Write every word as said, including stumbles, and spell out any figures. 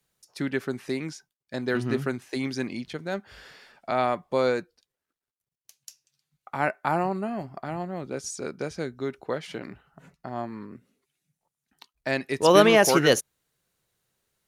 two different things, and there's mm-hmm. different themes in each of them. Uh, but I I don't know. I don't know. That's a, that's a good question. Um, and it's well, let me recorded- ask you this.